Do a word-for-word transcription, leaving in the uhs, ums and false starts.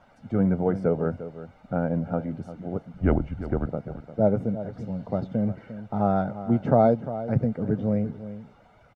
doing the voiceover, uh, and how do you just, what, yeah, what you discovered about that? That is an excellent question. Uh, we tried, I think, originally